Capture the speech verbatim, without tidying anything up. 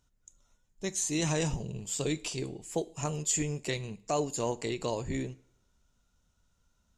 的士喺洪水橋福亨村徑兜咗幾個圈